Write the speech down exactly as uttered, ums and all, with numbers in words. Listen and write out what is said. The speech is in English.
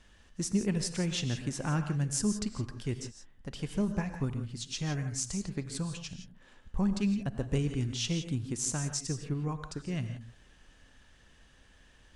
This new illustration of his argument so tickled Kit that he fell backward in his chair in a state of exhaustion, pointing at the baby and shaking his sides till he rocked again.